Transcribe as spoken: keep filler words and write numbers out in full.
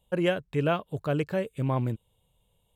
ᱨᱮᱭᱟᱜ ᱛᱮᱞᱟ ᱚᱠᱟ ᱞᱮᱠᱟᱭ ᱮᱢᱟ ᱢᱮᱱᱛᱮ